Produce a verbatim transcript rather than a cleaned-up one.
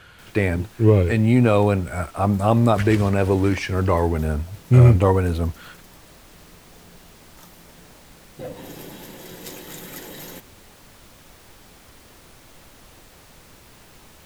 Dan, right. and you know, and I'm I'm not big on evolution or Darwinism. Mm-hmm. uh, Darwinism.